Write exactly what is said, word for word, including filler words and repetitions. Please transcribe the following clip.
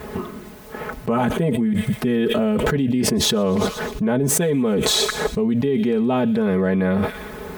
But I think we did a pretty decent show. And I didn't say much, but we did get a lot done right now.